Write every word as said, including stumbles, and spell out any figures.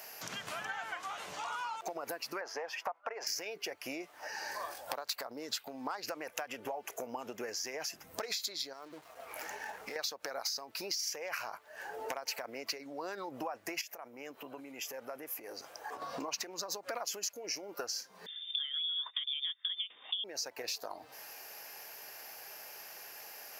O comandante do Exército está presente aqui, praticamente com mais da metade do alto comando do Exército, prestigiando essa operação que encerra praticamente aí o ano do adestramento do Ministério da Defesa. Nós temos as operações conjuntas. Essa questão.